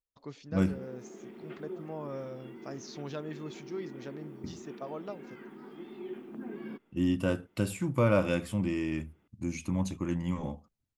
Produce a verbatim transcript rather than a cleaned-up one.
Alors qu'au final, Oui. heu, c'est complètement, heu, enfin, ils se sont jamais vus au studio, ils ont jamais dit ces paroles-là, en fait. Et t'as, t'as su ou pas la réaction des, de justement tes collègues Nio, hein?